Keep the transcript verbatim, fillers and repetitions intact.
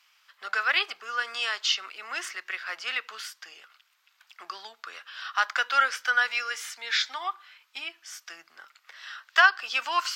Но говорить было не о чем, и мысли приходили пустые, глупые, от которых становилось смешно и стыдно. Так его все